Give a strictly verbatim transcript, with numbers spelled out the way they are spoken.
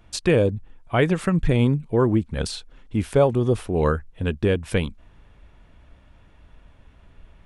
Instead, either from pain or weakness, he fell to the floor in a dead faint.